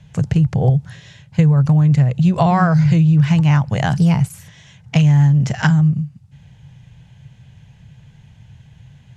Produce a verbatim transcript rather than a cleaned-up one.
with people who are going to, you are who you hang out with. Yes. And, um,